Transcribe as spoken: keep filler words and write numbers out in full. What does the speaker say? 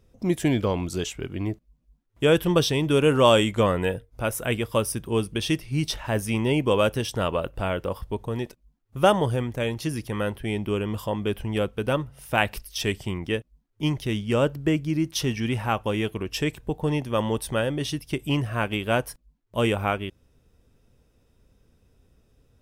میتونید آموزش ببینید. یادتون باشه این دوره رایگانه، پس اگه خواستید عضو بشید هیچ هزینه‌ای بابتش نباید پرداخت بکنید. و مهمترین چیزی که من توی این دوره میخوام بهتون یاد بدم فکت چکینگه. این که یاد بگیرید چجوری حقایق رو چک بکنید و مطمئن بشید که این حقیقت آیا حقیقت